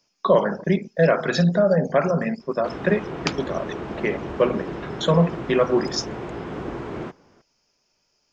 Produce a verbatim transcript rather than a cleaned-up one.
Coventry è rappresentata in Parlamento da tre deputati, che attualmente sono tutti laburisti.